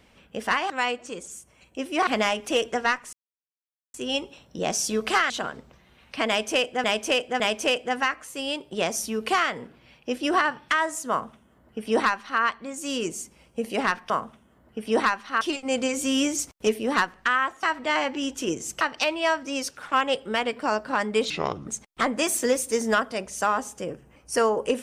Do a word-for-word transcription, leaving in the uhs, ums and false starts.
If I have arthritis, if you can I take the vaccine? Yes, you can. Can I take the can I take the can I take the vaccine? Yes, you can. If you have asthma, if you have heart disease, if you have if you have kidney disease, if you have have diabetes, have any of these chronic medical conditions, and this list is not exhaustive. So if